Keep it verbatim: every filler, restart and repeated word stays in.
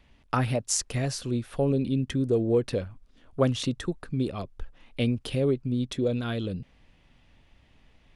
I had scarcely fallen into the water when she took me up and carried me to an island.